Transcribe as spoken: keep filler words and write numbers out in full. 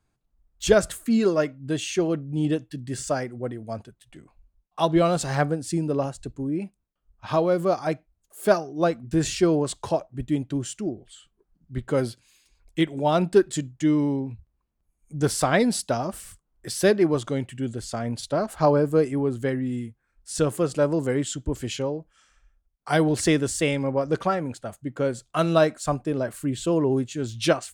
just feel like the show needed to decide what it wanted to do. I'll be honest, I haven't seen The Last Tepui. However, I felt like this show was caught between two stools because it wanted to do the science stuff. It said it was going to do the science stuff. However, it was very surface level, very superficial. I will say the same about the climbing stuff because unlike something like Free Solo, which is just